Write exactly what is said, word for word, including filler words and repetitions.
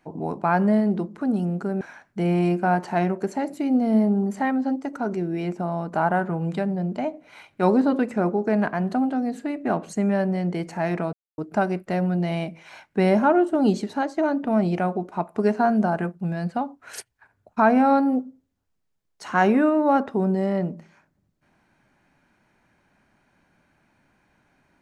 뭐 많은 높은 임금, 내가 자유롭게 살 수 있는 삶을 선택하기 위해서 나라를 옮겼는데 여기서도 결국에는 안정적인 수입이 없으면은 내 자유를 얻지 못하기 때문에 매 하루 종일 이십사 시간 동안 일하고 바쁘게 사는 나를 보면서 과연 자유와 돈은